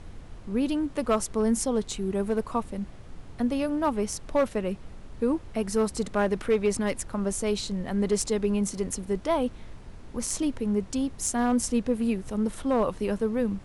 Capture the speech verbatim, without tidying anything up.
reading the Gospel in solitude over the coffin, and the young novice, Porphyry, who, exhausted by the previous night's conversation and the disturbing incidents of the day, was sleeping the deep, sound sleep of youth on the floor of the other room.